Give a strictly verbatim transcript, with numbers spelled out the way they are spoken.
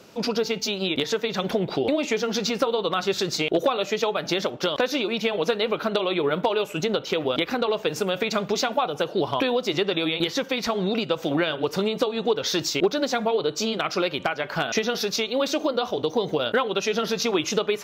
付出这些记忆也是非常痛苦，因为学生时期遭到的那些事情，我患了血小板减少症。但是有一天，我在 Naver 看到了有人爆料苏静的贴文，也看到了粉丝们非常不像话的在护航，对我姐姐的留言也是非常无理的否认我曾经遭遇过的事情。我真的想把我的记忆拿出来给大家看。学生时期因为是混得好的混混，让我的学生时期委屈的悲惨。